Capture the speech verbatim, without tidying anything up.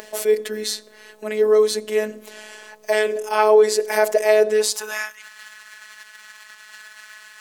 victories when he arose again. And I always have to add this to that.